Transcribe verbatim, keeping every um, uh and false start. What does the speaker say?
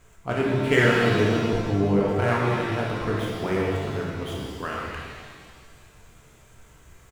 I didn't care for the little royal family. They had the Prince of Wales for their Muslim friend.